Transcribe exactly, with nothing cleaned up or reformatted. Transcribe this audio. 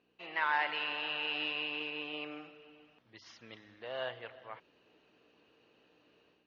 عليم. بسم الله الرحمن